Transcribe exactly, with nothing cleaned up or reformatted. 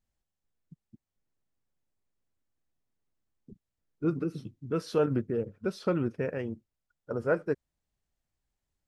ده, ده, ده السؤال بتاعي، ده السؤال بتاعي. انا سألتك.